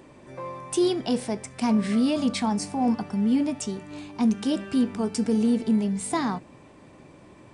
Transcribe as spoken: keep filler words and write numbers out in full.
Team effort can really transform a community and get people to believe in themselves.